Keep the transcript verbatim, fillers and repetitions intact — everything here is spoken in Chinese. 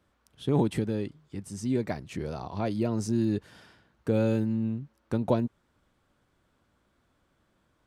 所以我觉得也只是一个感觉啦，它一样是跟跟观